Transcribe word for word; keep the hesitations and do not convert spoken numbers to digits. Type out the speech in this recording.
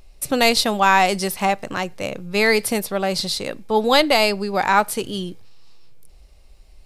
Explanation why it just happened like that. Very tense relationship. But one day we were out to eat.